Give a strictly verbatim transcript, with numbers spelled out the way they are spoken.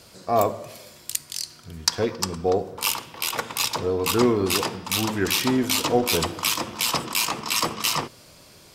up and you tighten the bolt, what it will do is move your sheaves open.